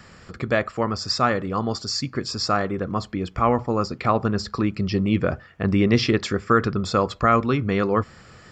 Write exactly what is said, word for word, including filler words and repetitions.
Quebec form a society, almost a secret society that must be as powerful as the Calvinist clique in Geneva, and the initiates refer to themselves proudly, male or